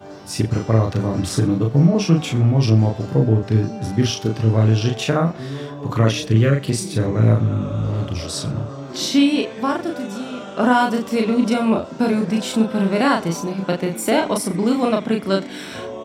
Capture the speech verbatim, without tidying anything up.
Ці препарати вам сильно допоможуть. Ми можемо спробувати збільшити тривалість життя, покращити якість, але не дуже сильно. Чи варто тоді радити людям періодично перевірятись на гепатит С, особливо, наприклад,